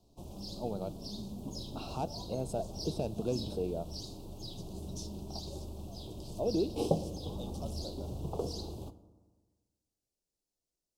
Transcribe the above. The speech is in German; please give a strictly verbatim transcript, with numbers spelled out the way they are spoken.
Oh mein Gott. Hat er sein, ist er ein Brillenträger? Oh, nicht?